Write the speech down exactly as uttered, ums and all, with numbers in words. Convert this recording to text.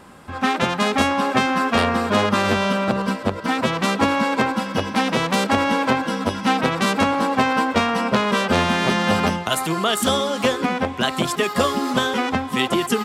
Hast du mal Sorgen, plagt dich der Kummer, fehlt dir zum